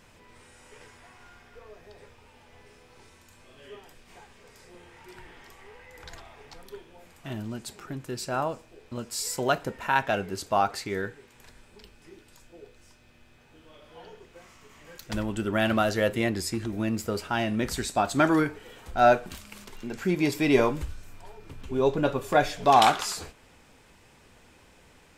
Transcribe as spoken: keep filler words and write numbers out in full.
And let's print this out. Let's select a pack out of this box here. And then we'll do the randomizer at the end to see who wins those high-end mixer spots. Remember, we, uh, in the previous video, we opened up a fresh box.